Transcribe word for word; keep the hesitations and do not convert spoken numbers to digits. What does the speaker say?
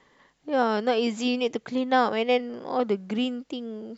ya not easy need to clean up and then all the green thing